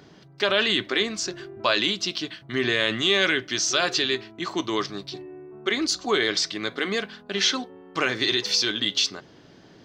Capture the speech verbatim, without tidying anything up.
Короли и принцы, политики, миллионеры, писатели и художники. Принц Уэльский, например, решил проверить все лично.